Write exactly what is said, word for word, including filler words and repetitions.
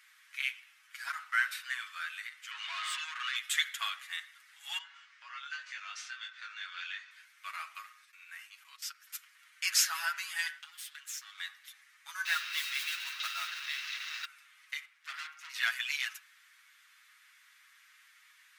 कि घर बैठने वाले जो माजूर नहीं ठीक ठाक हैं वो और अल्लाह के रास्ते में फिरने वाले बराबर नहीं हो सकते। एक सहाबी हैं औस बिन सामित, उन्होंने अपनी बीवी को तलाक दे दी। एक तलाक की जाहिलियत